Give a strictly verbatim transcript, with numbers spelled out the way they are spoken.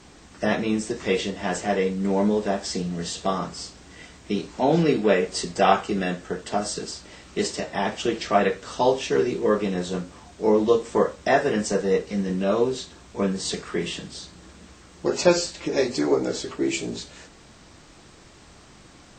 That means the patient has had a normal vaccine response. The only way to document pertussis is to actually try to culture the organism or look for evidence of it in the nose or in the secretions. What tests can they do in the secretions